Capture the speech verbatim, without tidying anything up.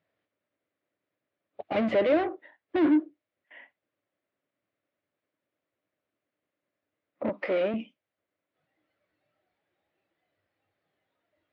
¿En serio? Ok.